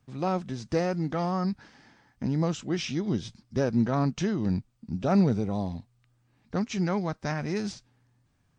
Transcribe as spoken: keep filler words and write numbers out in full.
loved is dead and gone, and you most wish you was dead and gone, too, and done with it all. Don't you know what that is?